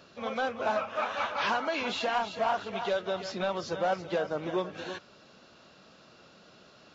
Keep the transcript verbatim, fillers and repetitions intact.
من همه شهر فخر میکردم، سینه‌مو سپر میکردم، میگم